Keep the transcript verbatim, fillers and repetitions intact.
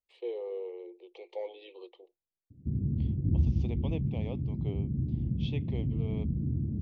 fait euh, de ton temps libre et tout? Alors, ça, ça dépend des périodes. Donc, euh, je sais que euh,